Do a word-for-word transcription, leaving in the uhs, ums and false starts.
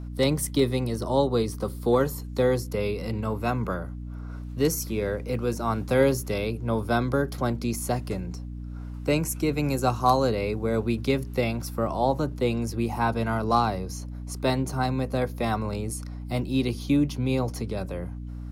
Thanksgiving is always the fourth Thursday in November. This year, it was on Thursday, November twenty-second. Thanksgiving is a holiday where we give thanks for all the things we have in our lives, spend time with our families, and eat a huge meal together.